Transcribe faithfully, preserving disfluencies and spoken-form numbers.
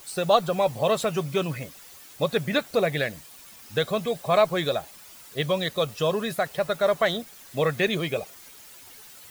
सेवा जमा भरोसा योग्य नुहे मते विरक्त लागिलानी देखंतु खराब होई गला एवं एक जरूरी साक्षात्कार पई मोर डेरी होई गला।